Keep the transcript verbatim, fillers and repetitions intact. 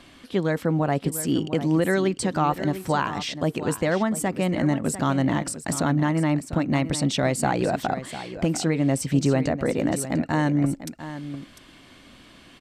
From what I could see, it literally took off in a flash. Like it was there one second and then it was gone the next. So I'm ninety-nine point nine percent sure I saw a U F O. Thanks for reading this if you do end up reading this. And, um,